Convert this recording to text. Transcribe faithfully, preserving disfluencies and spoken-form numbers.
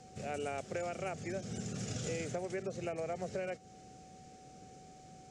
a la prueba rápida. Eh, estamos viendo si la logramos traer aquí.